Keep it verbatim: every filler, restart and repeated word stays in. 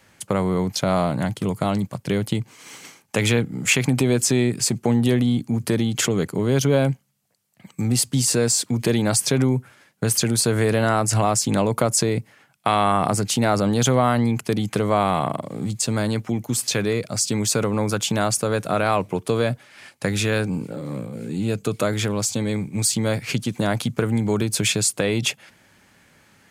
spravujou třeba nějaký lokální patrioti. Takže všechny ty věci si pondělí, úterý člověk ověřuje, vyspí se z úterý na středu, ve středu se v jedenáct hlásí na lokaci a, a začíná zaměřování, který trvá víceméně půlku středy a s tím už se rovnou začíná stavět areál plotově, takže je to tak, že vlastně my musíme chytit nějaký první body, což je stage.